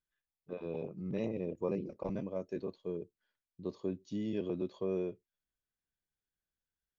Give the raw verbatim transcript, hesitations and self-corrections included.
Euh, mais voilà, il a quand même raté d'autres d'autres tirs, d'autres